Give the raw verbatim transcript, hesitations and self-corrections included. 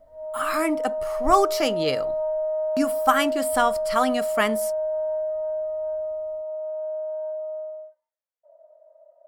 aren't approaching you. You find yourself telling your friends,